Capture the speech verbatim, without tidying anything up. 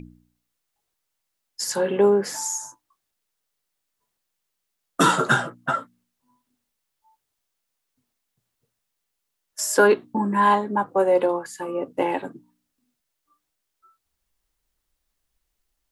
Soy luz. Soy un alma poderosa y eterna.